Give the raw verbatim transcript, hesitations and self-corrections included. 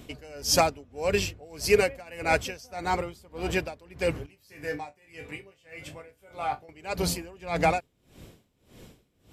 Sadu Gorj, o uzină care în acesta n-am reușit să produce datorită lipsei de materie primă și aici mă refer la combinatul siderurgic la Galați.